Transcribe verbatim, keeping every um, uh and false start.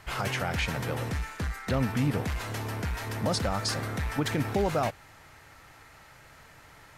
high traction ability. Dung beetle. Musk oxen, which can pull about